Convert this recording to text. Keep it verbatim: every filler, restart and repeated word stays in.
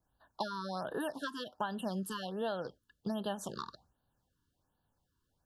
呃，热，它在完全在热，那个叫什么？